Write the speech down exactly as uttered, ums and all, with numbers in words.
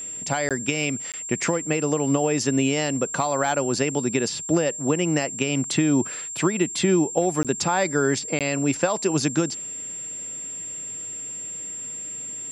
entire game. Detroit made a little noise in the end, but Colorado was able to get a split, winning that game two, three to two over the Tigers, and we felt it was a good